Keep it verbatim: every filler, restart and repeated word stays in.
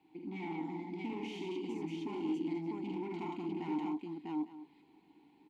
now he or she is employee, and what we're talking about, talking about